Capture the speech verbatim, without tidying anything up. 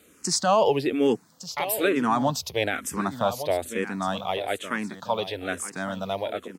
to start, or was it more? To start? Absolutely, no. I wanted to be an actor when I first started, and I, I, I trained at college in Leicester, and then I went. I got